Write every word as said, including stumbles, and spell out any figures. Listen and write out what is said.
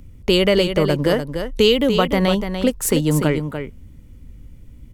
தேடலை தொடங்க தேடு பட்டனை கிளிக் செய்யுங்கள்.